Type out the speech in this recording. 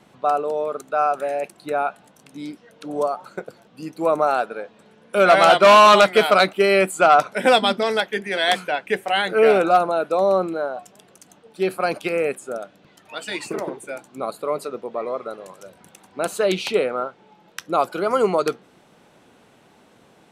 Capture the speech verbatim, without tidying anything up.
balorda vecchia di tua, di tua madre. Eh, la, eh, Madonna, la Madonna, che franchezza! Eh, la Madonna, che diretta, che franca! Eh, la Madonna, che franchezza! Ma sei stronza? No, stronza dopo balorda no, dai. Ma sei scema? No, troviamone un modo...